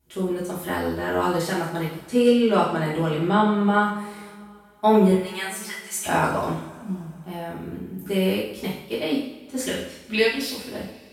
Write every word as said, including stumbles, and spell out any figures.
förtroendet som förälder och aldrig känna att man räcker till och att man är en dålig mamma. Omgivningens kritiska ögon. Mm. Det knäcker dig till slut. Blev det så för dig?